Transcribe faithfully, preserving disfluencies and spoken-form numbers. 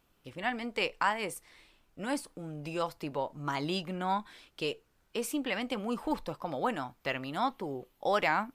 Que finalmente Hades no es un dios tipo maligno, que es simplemente muy justo. Es como, bueno, terminó tu hora